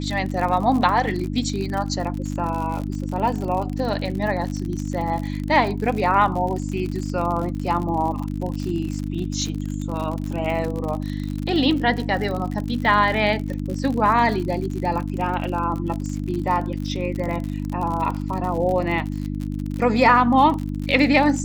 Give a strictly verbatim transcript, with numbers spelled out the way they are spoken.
semplicemente eravamo a un bar, lì vicino c'era questa, questa sala slot e il mio ragazzo disse dai proviamo così, giusto mettiamo pochi spicci, giusto tre euro, e lì in pratica devono capitare tre cose uguali, da lì ti dà la, la, la possibilità di accedere uh, a Faraone. Proviamo e vediamo